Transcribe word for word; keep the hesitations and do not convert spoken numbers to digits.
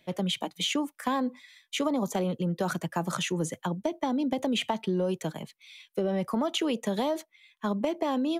בית המשפט, ושוב כאן, שוב אני רוצה למתוח את הקו החשוב הזה, הרבה פעמים בית המשפט לא יתערב, ובמקומות שהוא יתערב, הרבה פעמים